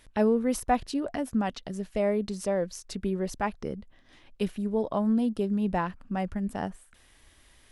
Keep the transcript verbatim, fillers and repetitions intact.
I will respect you as much as a fairy deserves to be respected, if you will only give me back my princess."